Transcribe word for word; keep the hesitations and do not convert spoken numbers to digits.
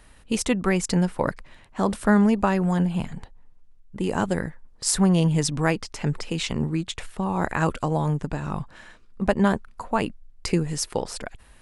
He stood braced in the fork, held firmly by one hand. The other, swinging his bright temptation, reached far out along the bow, but not quite to his full stretch.